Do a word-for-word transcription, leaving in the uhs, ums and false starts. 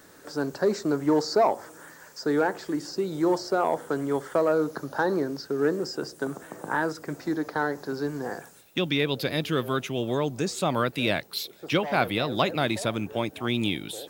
representation of yourself. So you actually see yourself and your fellow companions who are in the system as computer characters in there. You'll be able to enter a virtual world this summer at the X. Joe Pavia, Light ninety-seven point three News.